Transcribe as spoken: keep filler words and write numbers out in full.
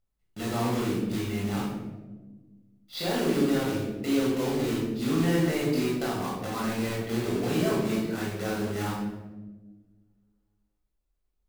၎င်းတို့၏ပြည်နယ်များရှမ်းလူမျိုးများ၏တရုတ်ကုန်း၏ယူနန်နယ်ဒေသမှာမြန်မာနိုင်ငံတွင်ဝင်ရောက်နေထိုင်ကြသူများ